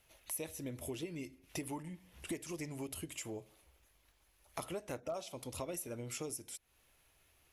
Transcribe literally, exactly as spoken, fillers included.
certes, c'est le même projet, mais t'évolues. En tout cas, il y a toujours des nouveaux trucs, tu vois. Alors que là, ta tâche, enfin, ton travail, c'est la même chose. C'est tout.